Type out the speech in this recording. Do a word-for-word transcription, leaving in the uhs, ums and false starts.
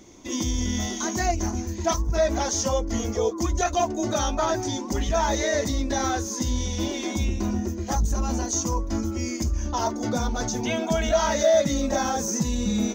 Takupeka shopping okujjako kugamba nti ngulirayo erindazi. Takusabaza shopping akugamba kingulirayo erindazi.